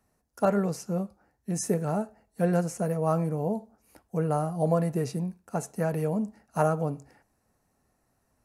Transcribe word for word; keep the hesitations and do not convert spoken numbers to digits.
카를로스 일 세가 열여섯 살에 왕위로 올라 어머니 대신 카스티아, 레온, 아라곤